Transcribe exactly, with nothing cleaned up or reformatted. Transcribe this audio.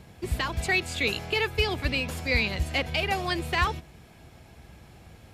South Trade Street. Get a feel for the experience at eight oh one South